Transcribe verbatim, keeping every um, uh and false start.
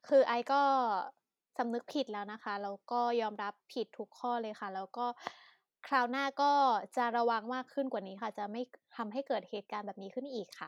คือไอซ์ก็สำนึกผิดแล้วนะคะแล้วก็ยอมรับผิดทุกข้อเลยค่ะแล้วก็คราวหน้าก็จะระวังมากขึ้นกว่านี้ค่ะจะไม่ทำให้เกิดเหตุการณ์แบบนี้ขึ้นอีกค่ะ